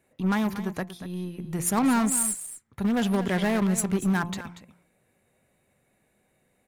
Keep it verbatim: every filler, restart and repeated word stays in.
I mają wtedy taki dysonans, ponieważ wyobrażają mnie sobie inaczej.